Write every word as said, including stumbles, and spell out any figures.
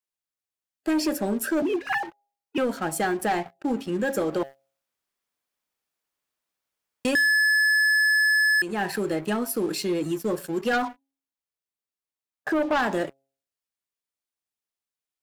但是从侧面看，又好像在不停地走动。亚述的雕塑是一座浮雕，刻画的